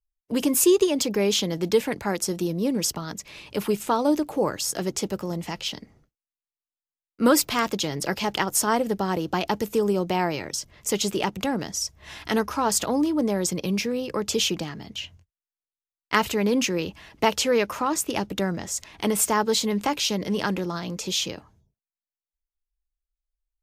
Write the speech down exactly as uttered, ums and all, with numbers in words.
We can see the integration of the different parts of the immune response if we follow the course of a typical infection. Most pathogens are kept outside of the body by epithelial barriers, such as the epidermis, and are crossed only when there is an injury or tissue damage. After an injury, bacteria cross the epidermis and establish an infection in the underlying tissue.